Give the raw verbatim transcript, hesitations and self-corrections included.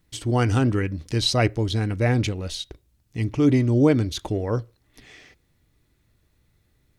one hundred disciples and evangelists, including the women's corps.